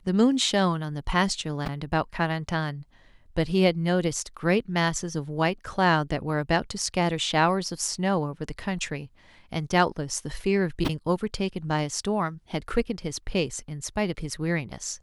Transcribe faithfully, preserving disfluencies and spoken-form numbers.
The moon shone on the pasture land about Carentan, but he had noticed great masses of white cloud that were about to scatter showers of snow over the country, and doubtless the fear of being overtaken by a storm had quickened his pace in spite of his weariness.